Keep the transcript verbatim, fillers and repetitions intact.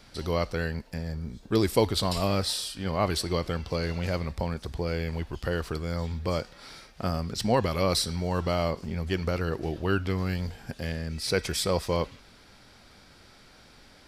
to go out there and, and really focus on us. You know, obviously go out there and play, and we have an opponent to play, and we prepare for them. But um, it's more about us and more about, you know, getting better at what we're doing and set yourself up